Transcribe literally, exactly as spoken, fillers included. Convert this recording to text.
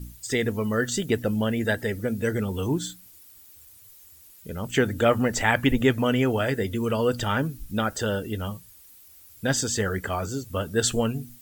state of emergency, get the money that they've they're going to lose. You know, I'm sure the government's happy to give money away. They do it all the time, not to, you know, necessary causes, but this one